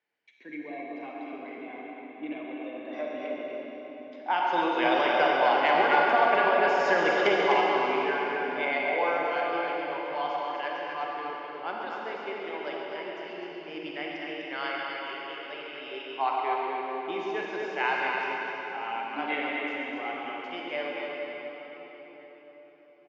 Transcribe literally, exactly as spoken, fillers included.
pretty well top tier right now, you know, with the the heavy hitting. Absolutely, I like that a lot, and we're not talking about necessarily king Haku either, and or, uh, even, you know, Colossal Connection Haku. I'm just thinking, you know, like nineteen maybe nineteen eighty-nine, eighty eight late eighty-eight Haku. He's just a savage, uh, coming Yeah. in to, uh, you know, take out